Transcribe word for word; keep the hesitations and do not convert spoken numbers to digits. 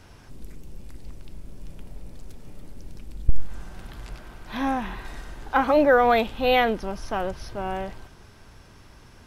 A hunger only hands must satisfy.